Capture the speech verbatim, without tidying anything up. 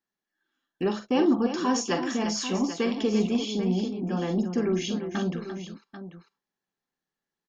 Leur thème retrace la création telle qu'elle est définie dans la mythologie hindoue.